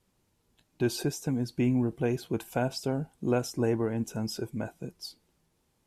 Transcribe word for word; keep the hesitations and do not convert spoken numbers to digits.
The system is being replaced with faster, less labor-intensive methods.